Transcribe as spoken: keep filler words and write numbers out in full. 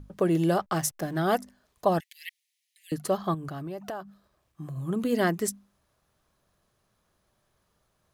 पडिल्लो आसतनाच कॉर्पोरेट दिवाळेचो हंगाम येता म्हूण भिरांत दिसता.